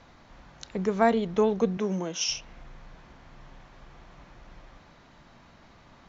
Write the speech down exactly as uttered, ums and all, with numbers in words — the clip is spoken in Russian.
говори долго думаешь